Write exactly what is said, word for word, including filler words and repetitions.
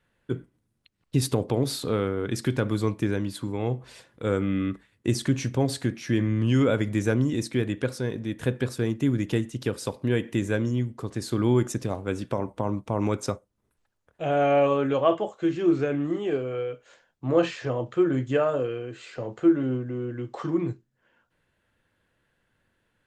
Euh, Qu'est-ce que t'en penses? Euh, est-ce que tu as besoin de tes amis souvent? Euh, Est-ce que tu penses que tu es mieux avec des amis? Est-ce qu'il y a des perso- des traits de personnalité ou des qualités qui ressortent mieux avec tes amis ou quand tu es solo, et cetera. Vas-y, parle, parle, parle-moi de ça. Euh, le rapport que j'ai aux amis, euh, moi je suis un peu le gars, euh, je suis un peu le, le, le clown.